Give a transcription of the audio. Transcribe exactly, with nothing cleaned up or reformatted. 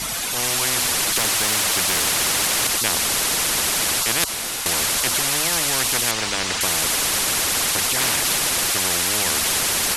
always something to do. Now, it is work. It's more work than having a nine to five. But guys, the rewards